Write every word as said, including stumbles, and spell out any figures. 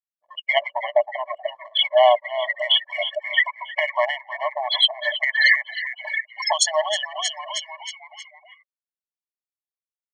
José Manuel.